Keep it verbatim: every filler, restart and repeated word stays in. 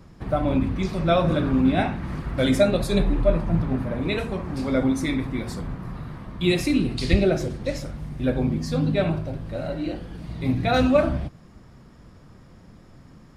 Estamos en distintos lados de la comunidad realizando acciones puntuales tanto con carabineros como con la policía de investigación. Y decirles que tengan la certeza y la convicción de que vamos a estar cada día, en cada lugar,